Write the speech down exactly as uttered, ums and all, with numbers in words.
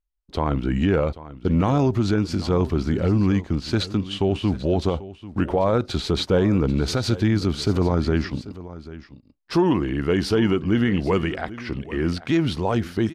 times a year, the Nile presents itself as the only consistent source of water required to sustain the necessities of civilization. Truly, they say that living where the action is gives life its